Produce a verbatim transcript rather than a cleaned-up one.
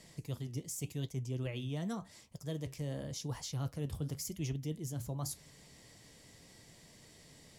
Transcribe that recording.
السيكوريتي السيكوريتي ديالو عيانه يقدر داك شي واحد شي هاكر يدخل داك السيت ويجبد ديال لي انفورماسيون